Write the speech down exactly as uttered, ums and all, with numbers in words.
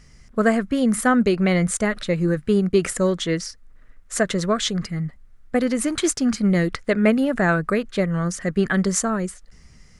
Well, there have been some big men in stature who have been big soldiers, such as Washington, but it is interesting to note that many of our great generals have been undersized.